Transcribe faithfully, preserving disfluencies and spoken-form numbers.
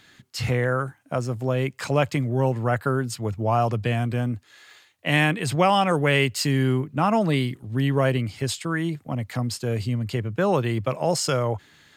tear as of late, collecting world records with Wild Abandon, and is well on her way to not only rewriting history when it comes to human capability, but also